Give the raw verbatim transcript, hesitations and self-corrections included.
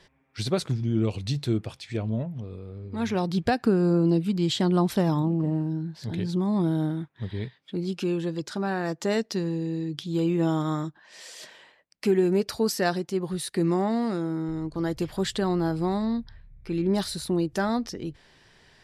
Je ne sais pas ce que vous leur dites particulièrement. Euh... Moi, je leur dis pas qu'on a vu des chiens de l'enfer. Hein. Euh, sérieusement, euh, okay. Je dis que j'avais très mal à la tête, euh, qu'il y a eu un, que le métro s'est arrêté brusquement, euh, qu'on a été projeté en avant, que les lumières se sont éteintes et